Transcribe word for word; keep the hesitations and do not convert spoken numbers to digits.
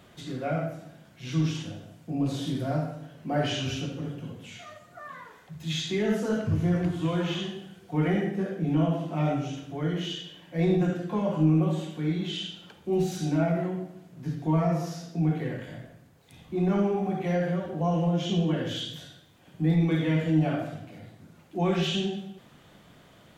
sociedade justa, uma sociedade mais justa para todos. Tristeza por vermos hoje, quarenta e nove anos depois, ainda decorre no nosso país um cenário de quase uma guerra. E não uma guerra lá longe no leste, nem uma guerra em África. Hoje,